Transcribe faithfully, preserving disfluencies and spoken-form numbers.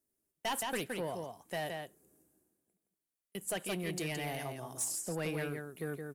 That's, That's pretty, pretty cool. cool that, that it's like it's in like your in D N A, D N A almost, almost, the way, the way you're, you're, you're